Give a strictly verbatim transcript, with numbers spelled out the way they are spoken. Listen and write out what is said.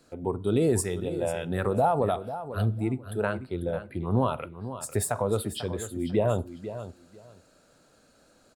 bordolese, del Nero d'Avola, addirittura anche il Pinot Noir. Stessa cosa succede sui bianchi.